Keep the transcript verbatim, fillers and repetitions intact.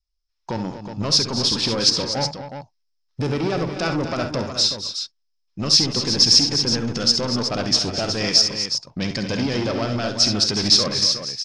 ¿Cómo? No sé cómo surgió esto. Oh, debería adoptarlo para todos. No siento que necesite tener un trastorno para disfrutar de esto. Me encantaría ir a Walmart sin los televisores.